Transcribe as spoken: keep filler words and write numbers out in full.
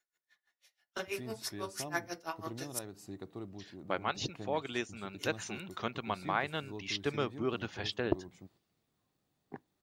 Bei manchen vorgelesenen Sätzen könnte man meinen, die Stimme würde verstellt.